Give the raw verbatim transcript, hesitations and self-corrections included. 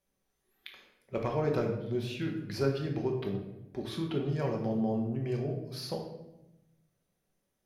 La parole est à Monsieur Xavier Breton, pour soutenir l'amendement numéro cent.